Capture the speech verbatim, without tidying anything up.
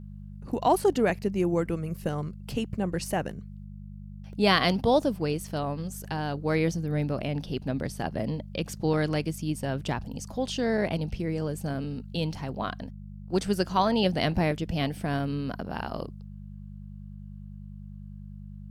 who also directed the award-winning film Cape Number Seven. Yeah, and both of Wei's films, uh, Warriors of the Rainbow and Cape Number Seven, explore legacies of Japanese culture and imperialism in Taiwan, which was a colony of the Empire of Japan from about